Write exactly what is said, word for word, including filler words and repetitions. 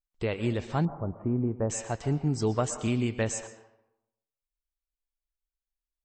Der Elefant von Celebes hat hinten sowas Gelebes.